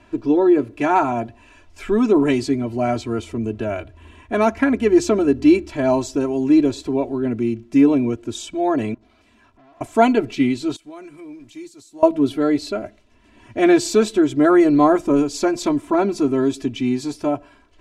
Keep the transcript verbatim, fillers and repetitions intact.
the glory of God through the raising of Lazarus from the dead. And I'll kind of give you some of the details that will lead us to what we're going to be dealing with this morning. A friend of Jesus, one whom Jesus loved, was very sick. And his sisters, Mary and Martha, sent some friends of theirs to Jesus to